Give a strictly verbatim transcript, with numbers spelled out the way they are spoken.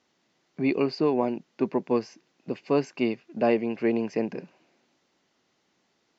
we also want to propose the first cave diving training centre